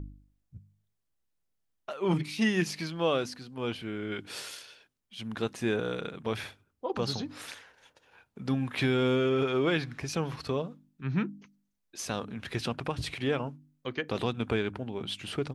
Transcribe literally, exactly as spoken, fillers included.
Ah, oui, excuse-moi, excuse-moi, je, je me grattais. euh, Bref, Oh, pas de passons. souci. Donc, euh, ouais, j'ai une question pour toi. Mhm. C'est un- une question un peu particulière, hein. Ok. T'as le droit de ne pas y répondre euh, si tu le souhaites, hein.